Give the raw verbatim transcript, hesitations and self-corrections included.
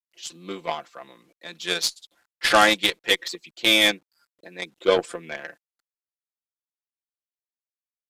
just move on from them and just try and get picks if you can, and then go from there.